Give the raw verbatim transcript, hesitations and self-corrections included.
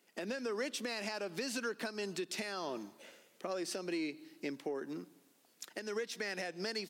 And then the rich man had a visitor come into town, probably somebody important. And the rich man had many